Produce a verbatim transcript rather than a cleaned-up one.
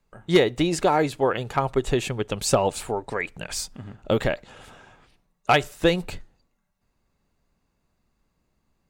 Yeah, these guys were in competition with themselves for greatness. Mm-hmm. Okay. I think